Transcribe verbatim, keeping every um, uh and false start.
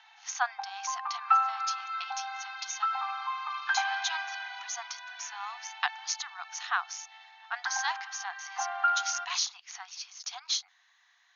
Sunday, September thirtieth, eighteen seventy-seven. Two gentlemen presented themselves at Mister Rook's house under circumstances which especially excited his attention.